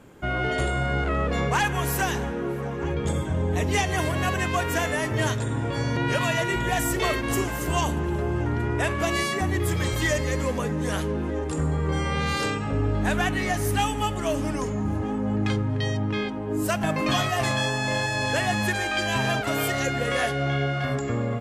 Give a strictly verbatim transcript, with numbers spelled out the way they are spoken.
Bible says, and yet they will never be tell any. They were any blessing of two four. And Penny to me, dear, they don't want ya. And ready a slow mobile who some of the boy, they are timid in our